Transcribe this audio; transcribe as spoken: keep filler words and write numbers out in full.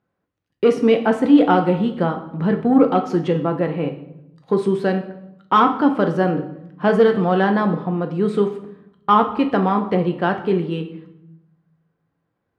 اس میں عصری آگہی کا بھرپور عکس جلوہ گر ہے، خصوصاً آپ کا فرزند حضرت مولانا محمد یوسف آپ کے تمام تحریکات کے لیے